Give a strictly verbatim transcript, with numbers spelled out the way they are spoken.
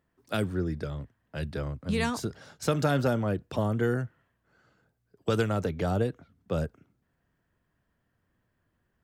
I really don't. I don't. I you mean, don't? So, sometimes I might ponder whether or not they got it, but